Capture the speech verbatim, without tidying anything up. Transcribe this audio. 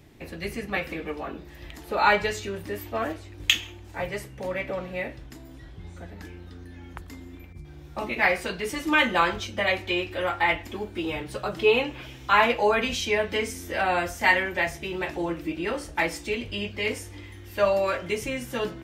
So this is my favorite one. So I just use this sponge. I just pour it on here. Okay guys, so this is my lunch that I take at two P M So again, I already shared this uh, salad recipe in my old videos. I still eat this. So this is so